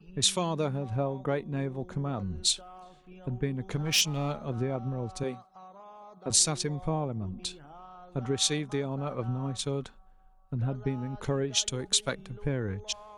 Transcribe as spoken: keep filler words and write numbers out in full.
His father had held great naval commands, had been a commissioner of the Admiralty, had sat in Parliament, had received the honour of knighthood, and had been encouraged to expect a peerage.